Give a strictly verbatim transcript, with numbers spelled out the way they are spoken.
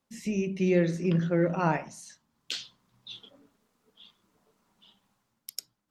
see tears in her eyes.